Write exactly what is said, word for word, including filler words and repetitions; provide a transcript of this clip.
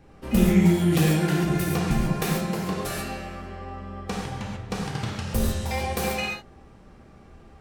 女人。